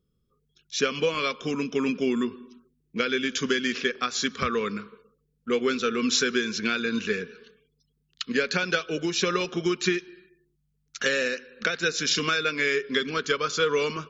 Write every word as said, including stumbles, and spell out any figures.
Siyambonga kakhulu uNkulunkulu ngaleli thuba elihle asipha lona lokwenza lo msebenzi ngalendlela. Ngiyathanda ukusho lokhu ukuthi eh kade sishumayela ngencwadi yabaseRoma